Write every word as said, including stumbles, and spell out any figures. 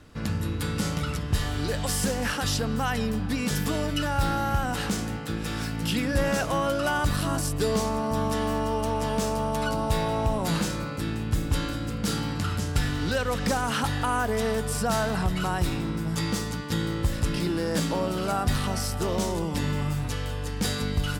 לעושה השמיים בתבונה, כי לעולם חסדו. לרוקה הארץ על המים, כי לעולם חסדו.